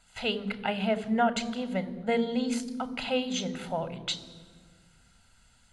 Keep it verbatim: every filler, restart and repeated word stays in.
think I have not given the least occasion for it.